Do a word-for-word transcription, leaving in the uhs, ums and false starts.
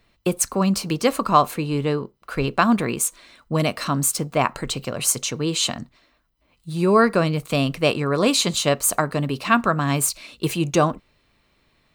it's going to be difficult for you to create boundaries when it comes to that particular situation. You're going to think that your relationships are going to be compromised if you don't